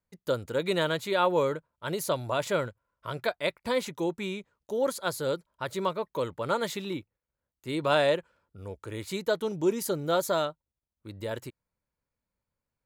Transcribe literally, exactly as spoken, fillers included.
तंत्रगिन्यानाची आवड आनी संभाशण हांकां एकठांय शिकोवपी कोर्स आसत हाची म्हाका कल्पना नाशिल्ली. तेभायर नोकरेचीय तातूंत बरी संद आसा. विद्यार्थी